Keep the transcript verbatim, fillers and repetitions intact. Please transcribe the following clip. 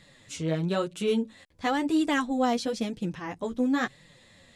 主持人佑君，台湾第一大户外休闲品牌欧都娜